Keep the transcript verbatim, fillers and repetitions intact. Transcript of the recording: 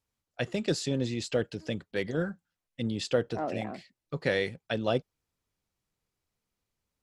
I think as soon as you start to think bigger and you start to oh, think, yeah. okay, I like